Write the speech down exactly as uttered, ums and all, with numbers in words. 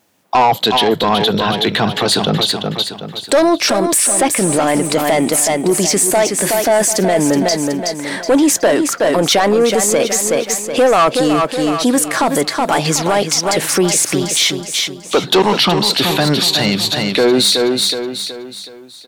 after Joe Biden had become president. Donald Trump's second line of defense will be to cite the First Amendment. When he spoke on January the sixth, he'll argue he was covered by his right to free speech. But Donald Trump's defense team goes